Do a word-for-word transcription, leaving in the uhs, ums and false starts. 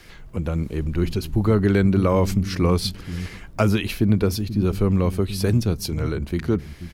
und dann eben durch das Buga-Gelände laufen, Schloss. Also ich finde, dass sich dieser Firmenlauf wirklich sensationell entwickelt.